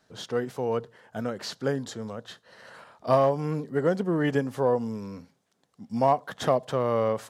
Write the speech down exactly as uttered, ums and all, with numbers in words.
straightforward and not explain too much. Um, we're going to be reading from Mark chapter